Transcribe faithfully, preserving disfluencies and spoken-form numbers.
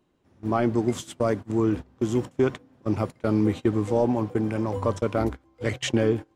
mein Berufszweig wohl gesucht wird und habe dann mich hier beworben und bin dann auch Gott sei Dank recht schnell